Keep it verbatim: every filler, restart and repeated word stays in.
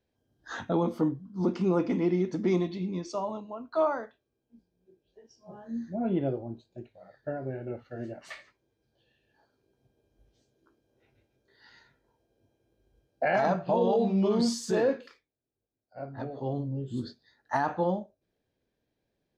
I went from looking like an idiot to being a genius all in one card. This one. Well, you know the ones to think about. Apparently, I know a fairy got. Apple Music. Apple Music. Apple